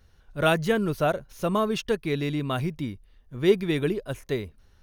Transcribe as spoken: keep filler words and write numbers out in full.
राज्यांनुसार समाविष्ट केलेली माहिती वेगवेगळी असते.